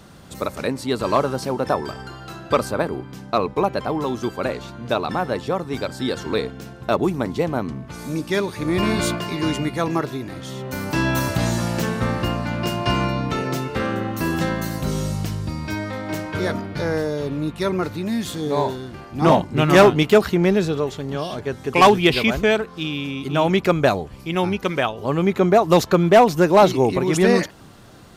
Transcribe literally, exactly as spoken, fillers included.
Preferències a l'hora de seure a taula. Per saber-ho, el Plat a Taula us ofereix, de la mà de Jordi García Soler, avui mengem amb... Miquel Jiménez i Lluís Miquel Martínez. Aviam, eh, Miquel Martínez... Eh... No. No, no, Miquel, no, no. Miquel Jiménez és el senyor aquest que Clàudia Schiffer i... I Naomi Campbell. I Naomi Campbell. La Naomi Campbell, dels Campbells de Glasgow. I, i perquè vostè... Uns...